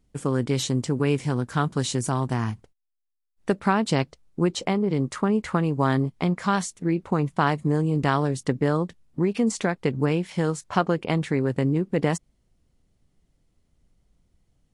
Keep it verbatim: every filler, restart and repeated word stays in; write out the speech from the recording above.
beautiful addition to Wave Hill accomplishes all that. The project, which ended in twenty twenty-one and cost three point five million dollars to build, reconstructed Wave Hill's public entry with a new pedestrian